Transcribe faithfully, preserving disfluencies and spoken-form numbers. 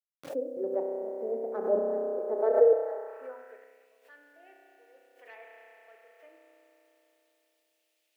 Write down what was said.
Sí, lo que hace es abordar esta parte de